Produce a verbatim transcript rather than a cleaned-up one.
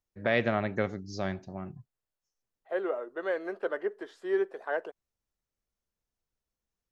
بعيدا عن الجرافيك ديزاين طبعا. حلو قوي. بما ان انت ما جبتش سيره الحاجات